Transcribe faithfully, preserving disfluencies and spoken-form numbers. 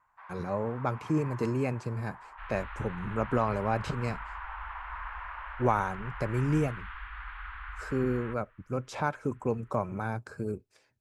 อ่าแล้วบางที่มันจะเลี่ยนใช่ไหมครับแต่ผมรับรองเลยว่าที่เนี่ยหวานแต่ไม่เลี่ยนคือแบบรสชาติคือกลมกล่อมมากคือ